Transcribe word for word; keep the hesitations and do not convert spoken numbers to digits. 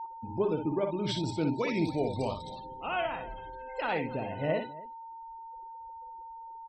Whether the revolution's been waiting for one. All right, time's ahead.